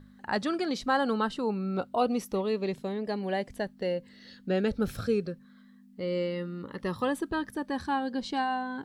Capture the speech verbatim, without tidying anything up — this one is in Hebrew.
הג'ונגל נשמע לנו משהו מאוד מסתורי, ולפעמים גם אולי קצת באמת מפחיד. אתה יכול לספר קצת איך ההרגשה